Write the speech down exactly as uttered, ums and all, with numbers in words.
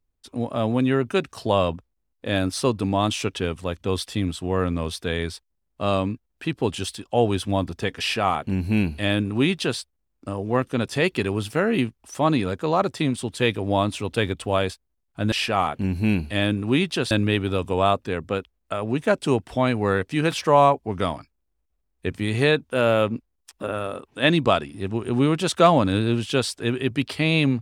uh, when you're a good club and so demonstrative like those teams were in those days, um, people just always wanted to take a shot. Mm-hmm. And we just uh, weren't going to take it. It was very funny. Like a lot of teams will take it once, or they'll take it twice, and then shot. Mm-hmm. And we just, and maybe they'll go out there. But uh, we got to a point where if you hit straw, we're going. If you hit uh, uh, anybody, if we, if we were just going. It, it was just, it, it became